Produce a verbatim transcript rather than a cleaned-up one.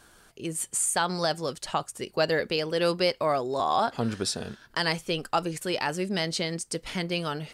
is some level of toxic, whether it be a little bit or a lot. one hundred percent. And I think obviously, as we've mentioned, depending on